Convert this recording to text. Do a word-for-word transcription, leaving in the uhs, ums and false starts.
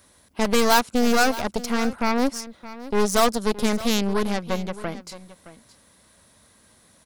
Had they left New York at the time promised, the result of the campaign would have been different.